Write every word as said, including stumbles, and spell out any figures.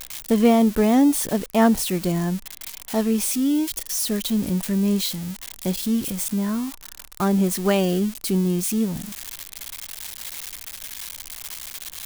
The Van Brandts of Amsterdam have received certain information that he is now on his way to New Zealand.